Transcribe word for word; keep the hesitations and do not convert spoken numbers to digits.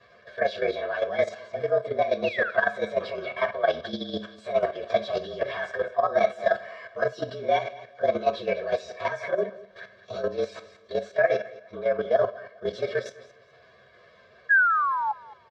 a fresh version of iOS. You have to go through that initial process, entering your Apple I D, setting up your Touch I D, your passcode, all that stuff. Once you do that, go ahead and enter your device's passcode, and just get started. And there we go. We just